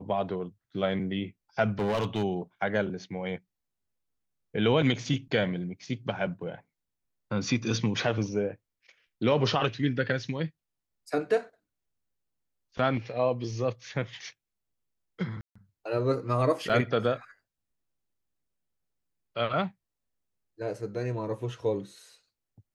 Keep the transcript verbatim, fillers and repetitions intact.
بعض واللاين دي بحب برضه حاجة اللي اسمه ايه، اللي هو المكسيك كامل، المكسيك بحبه يعني. انا نسيت اسمه مش عارف ازاي، اللي هو ابو شعر طويل ده كان اسمه ايه؟ سانتا. سانت، اه بالظبط سانت. انا ب... ما اعرفش كان سانتا ده اه لا صدقني ما اعرفوش خالص.